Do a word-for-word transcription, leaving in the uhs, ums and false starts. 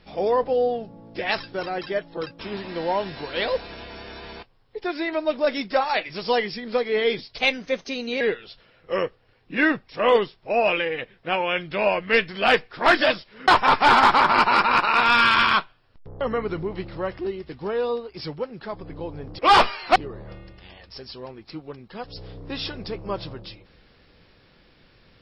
horrible death that I get for choosing the wrong Grail? It doesn't even look like he died. It's just like it seems like he aged ten, fifteen years. Uh, you chose poorly. Now endure midlife crisis! I remember the movie correctly, the Grail is a wooden cup with a golden interior. And since there are only two wooden cups, this shouldn't take much of a achievement.